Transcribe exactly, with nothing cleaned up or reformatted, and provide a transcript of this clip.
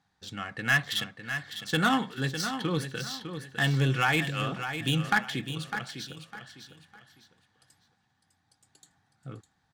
not in action. So now let's close this and we'll write a bean factory post processor.